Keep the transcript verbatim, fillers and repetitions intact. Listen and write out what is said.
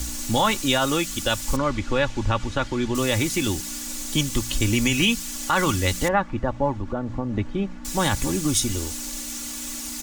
মই ইয়ালৈ কিতাপখনৰ বিষয়ে সোধা পোছা কৰিবলৈ আহিছিলোঁ, কিন্তু খেলিমেলি আৰু লেতেৰা কিতাপৰ দোকানখন দেখি মই আঁতৰি গৈছিলোঁ।